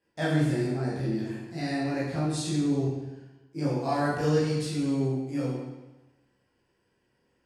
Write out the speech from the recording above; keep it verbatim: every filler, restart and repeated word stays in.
everything, in my opinion. And when it comes to, you know, our ability to, you know,